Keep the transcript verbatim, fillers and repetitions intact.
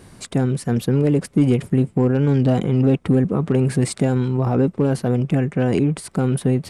System Samsung Galaxy Z Flip four run on the Android twelve operating system. वो हवे पूरा seventy Ultra. It comes with